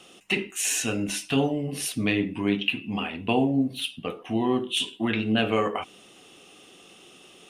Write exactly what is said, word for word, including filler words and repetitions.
Sticks and stones may break my bones, but words will never.